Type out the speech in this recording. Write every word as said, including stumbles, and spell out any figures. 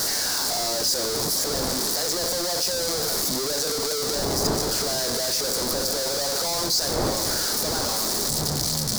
Uh, so, again, thanks a lot for watching. You guys have a great day. Stay subscribed. Dash from Fred Forever dot com. Signing off. Bye-bye.